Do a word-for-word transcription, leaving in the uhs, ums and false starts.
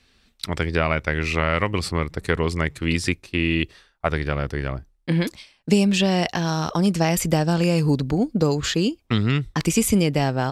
a tak ďalej. Takže robil som také rôzne kvíziky a tak ďalej a tak ďalej. Uh-huh. Viem, že uh, oni dvaja si dávali aj hudbu do uší uh-huh. a ty si si nedával.